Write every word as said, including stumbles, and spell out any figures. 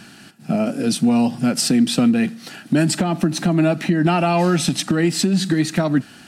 uh, as well that same Sunday. Men's conference coming up here, not ours, it's Grace's, Grace Calvary.